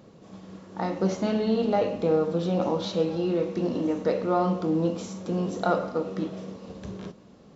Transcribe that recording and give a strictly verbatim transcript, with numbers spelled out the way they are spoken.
I personally like the version of Shaggy rapping in the background to mix things up a bit